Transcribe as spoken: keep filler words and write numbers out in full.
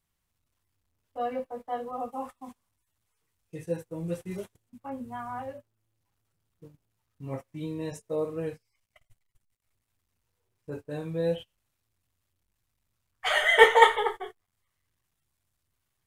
Todavía falta algo abajo. ¿Qué es esto? ¿Un vestido? Un pañal. Martínez Torres. September.